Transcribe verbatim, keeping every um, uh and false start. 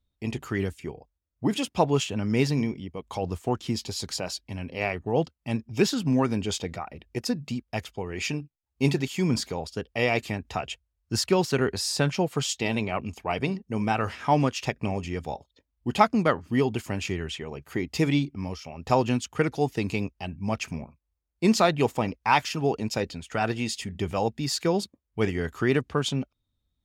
into Creative Fuel. We've just published an amazing new ebook called The Four Keys to Success in an A I World, and this is more than just a guide. It's a deep exploration into the human skills that A I can't touch, the skills that are essential for standing out and thriving, no matter how much technology evolved. We're talking about real differentiators here, like creativity, emotional intelligence, critical thinking, and much more. Inside, you'll find actionable insights and strategies to develop these skills, whether you're a creative person,